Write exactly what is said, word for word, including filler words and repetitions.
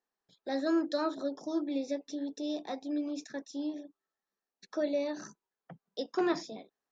La zone dense regroupe les activités administratives, scolaires et commerciales.